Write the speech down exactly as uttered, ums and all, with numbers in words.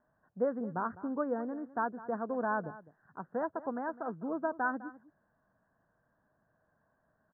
Desembarque em Goiânia, no estádio Serra Dourada. A festa começa às duas da tarde